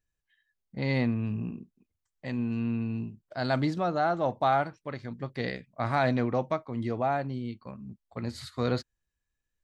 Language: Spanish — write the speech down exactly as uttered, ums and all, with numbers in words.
en, en, a la misma edad o par, por ejemplo, que, ajá, en Europa con Giovanni, con, con estos jugadores.